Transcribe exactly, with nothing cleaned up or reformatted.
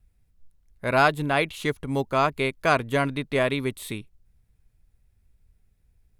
ਰਾਜ night shift ਮੁਕਾ ਕੇ ਘਰ ਜਾਣ ਦੀ ਤਿਆਰੀ ਵਿੱਚ ਸੀ.